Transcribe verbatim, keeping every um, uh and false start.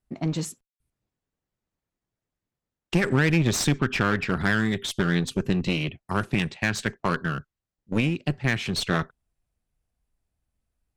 and just get ready to supercharge your hiring experience with Indeed, our fantastic partner. We at PassionStruck